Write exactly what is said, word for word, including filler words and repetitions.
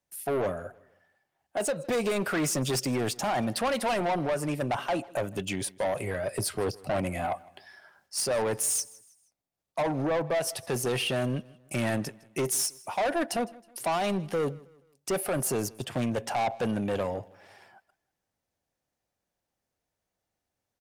four. That's a big increase in just a year's time. And twenty twenty-one wasn't even the height of the juice ball era, it's worth pointing out. So it's a robust position, and it's harder to find the differences between the top and the middle.